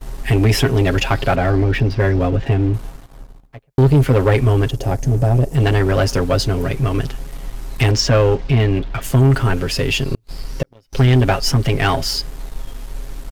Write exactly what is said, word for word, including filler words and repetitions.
and we certainly never talked about our emotions very well with him. I kept looking for the right moment to talk to him about it, and then I realized there was no right moment. And so in a phone conversation that was planned about something else,